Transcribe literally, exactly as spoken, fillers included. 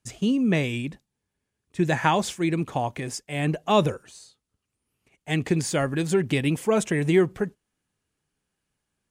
he made to the House Freedom Caucus and others. And conservatives are getting frustrated. They're